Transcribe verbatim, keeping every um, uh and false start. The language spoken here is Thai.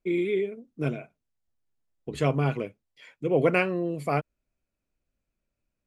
เอ๊ะนั่นแหละผมชอบมากเลยแล้วผมก็นั่งฟัง